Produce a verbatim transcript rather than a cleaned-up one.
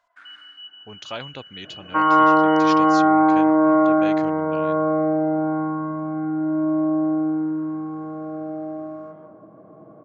Rund dreihundert Meter nördlich liegt die Station Kenton der Bakerloo Line.